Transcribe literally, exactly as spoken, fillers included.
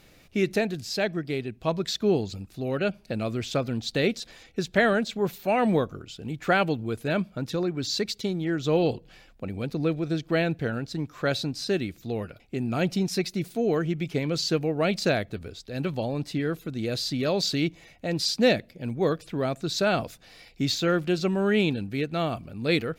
He attended segregated public schools in Florida and other southern states. His parents were farm workers, and he traveled with them until he was sixteen years old, when he went to live with his grandparents in Crescent City, Florida. In nineteen sixty-four, he became a civil rights activist and a volunteer for the S C L C and S N C C and worked throughout the South. He served as a Marine in Vietnam and later